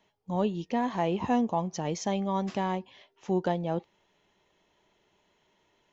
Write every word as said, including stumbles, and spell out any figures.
我而家喺香港仔西安街，附近有